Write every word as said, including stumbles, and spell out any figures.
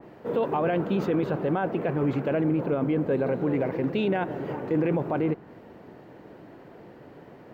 Habrán quince mesas temáticas, nos visitará el ministro de Ambiente de la República Argentina, tendremos paneles